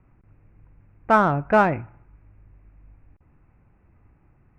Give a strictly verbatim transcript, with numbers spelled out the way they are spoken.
大概